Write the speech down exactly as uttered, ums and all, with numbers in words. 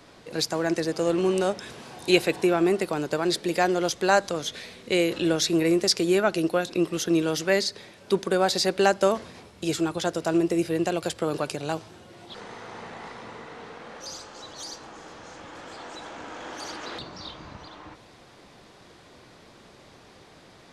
Restaurantes de todo el mundo. Y efectivamente, cuando te van explicando los platos, eh, los ingredientes que lleva, que incluso ni los ves, tú pruebas ese plato y es una cosa totalmente diferente a lo que has probado en cualquier lado.